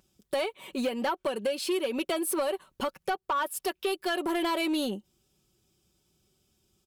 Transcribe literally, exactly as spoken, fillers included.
ते यंदा परदेशी रेमिटन्सवर फक्त पाच टक्के कर भरणार आहे मी.